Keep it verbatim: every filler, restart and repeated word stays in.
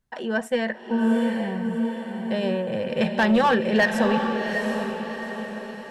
iba a ser un eh, español, el arzobispo.